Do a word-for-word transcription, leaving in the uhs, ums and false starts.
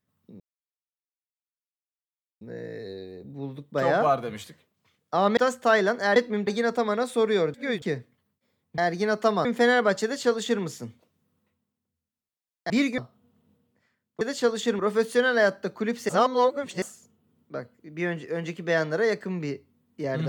Eee, bulduk Çok bayağı. var demiştik. Ahmet Tas Taylan, Ergin Ataman'a soruyor. Diyor ki Ergin Ataman, Fenerbahçe'de çalışır mısın? Bir gün burada çalışırım. Profesyonel hayatta kulüp zamla okumuş. Bak bir önce, önceki beyanlara yakın bir yerde